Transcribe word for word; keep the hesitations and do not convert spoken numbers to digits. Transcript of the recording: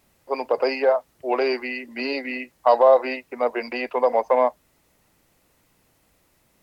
ਤੁਹਾਨੂੰ ਪਤਾ ਹੀ ਆ, ਓਲੇ ਵੀ, ਮੀਂਹ ਵੀ, ਹਵਾ ਵੀ, ਕਿੰਨਾ ਵਿੰਡੀ ਇੱਥੋਂ ਦਾ ਮੌਸਮ ਆ।